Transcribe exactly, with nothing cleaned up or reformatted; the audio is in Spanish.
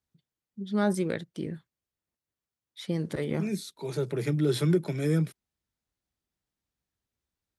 Es más divertido, siento yo. Tienes cosas, por ejemplo, son de comedia.